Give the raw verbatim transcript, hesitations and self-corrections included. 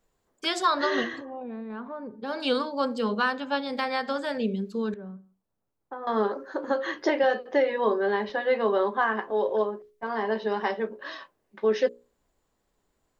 街上都没什么人，然后然后你路过酒吧，就发现大家都在里面坐着。嗯，这个对于我们来说，这个文化，我我刚来的时候还是不是。